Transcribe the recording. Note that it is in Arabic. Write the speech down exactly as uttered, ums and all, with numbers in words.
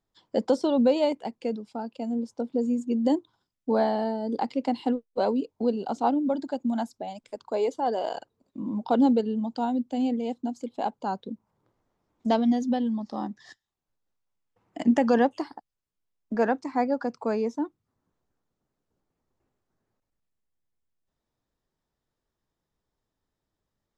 اتصلوا بيا يتأكدوا، فكان الstaff لذيذ جدًا، والأكل كان حلو أوي، والأسعارهم برضه كانت مناسبة، يعني كانت كويسة على مقارنة بالمطاعم التانية اللي هي في نفس الفئة بتاعته. ده بالنسبة للمطاعم. أنت جرّبت ح جرّبت حاجة وكانت كويسة؟